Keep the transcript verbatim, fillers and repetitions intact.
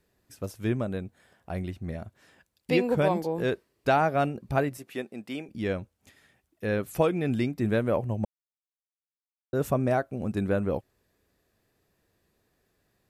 Was will man denn eigentlich mehr? Bingo, ihr könnt äh, daran partizipieren, indem ihr äh, folgenden Link, den werden wir auch nochmal äh, vermerken und den werden wir auch